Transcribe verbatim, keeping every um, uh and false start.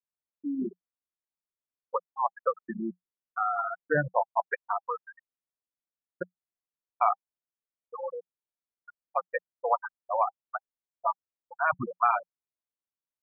ผลตอบก็คือเรื่องของความเป็นอาเบอร์โดยคอนเซ็ปต์ตัวหนังแล้วอ่ะมันน่าเบื่อมาก